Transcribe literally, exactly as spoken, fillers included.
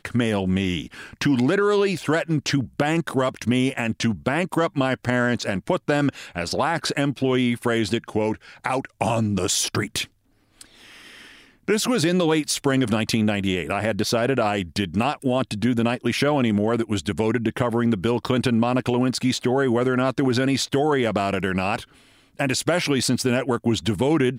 blackmail me, to literally threaten to bankrupt me and to bankrupt my parents and put them, as Lack's employee phrased it, quote, out on the street. This was in the late spring of nineteen ninety-eight. I had decided I did not want to do the nightly show anymore that was devoted to covering the Bill Clinton-Monica Lewinsky story, whether or not there was any story about it or not. And especially since the network was devoted